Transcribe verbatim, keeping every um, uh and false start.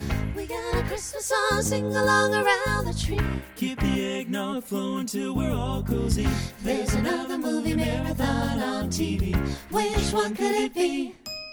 We got a Christmas song, sing along around the tree. Keep the eggnog flowing till we're all cozy. There's another movie marathon on T V. Which one could it be?